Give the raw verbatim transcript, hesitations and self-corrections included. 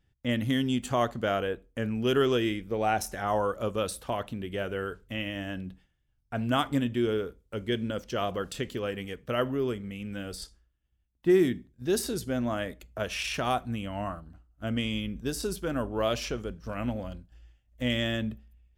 and hearing you talk about it, and literally the last hour of us talking together, and I'm not going to do a, a good enough job articulating it, but I really mean this. Dude, this has been like a shot in the arm. I mean, this has been a rush of adrenaline. And